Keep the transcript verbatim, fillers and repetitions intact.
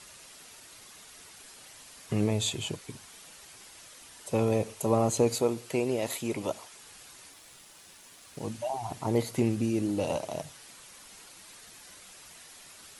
ماشي شكرا. تمام، طب انا هسألك سؤال تاني اخير بقى، وده هنختم بيه ال-